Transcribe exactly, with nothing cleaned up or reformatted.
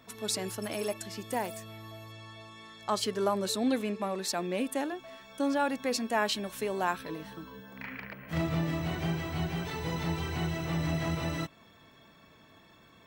procent van de elektriciteit. Als je de landen zonder windmolens zou meetellen, dan zou dit percentage nog veel lager liggen.